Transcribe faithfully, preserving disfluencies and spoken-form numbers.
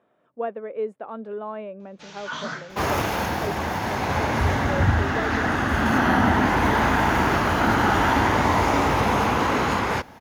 whether it is the underlying mental health problems.